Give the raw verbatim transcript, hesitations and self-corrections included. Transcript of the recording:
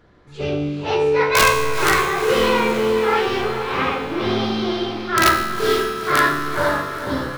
It's the best time of year for you and me. Ha, hee, ha, ho, hee,